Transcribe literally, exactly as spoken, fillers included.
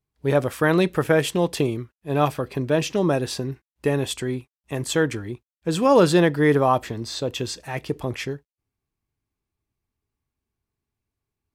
We have a friendly professional team and offer conventional medicine, dentistry, and surgery, as well as integrative options such as acupuncture,